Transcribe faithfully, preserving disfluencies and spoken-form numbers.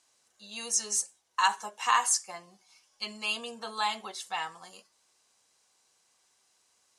uses Athapascan in naming the language family.